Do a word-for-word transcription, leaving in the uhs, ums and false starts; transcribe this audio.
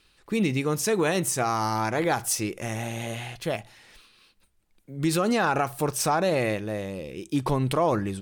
Quindi di conseguenza, ragazzi, eh, cioè bisogna rafforzare le, i controlli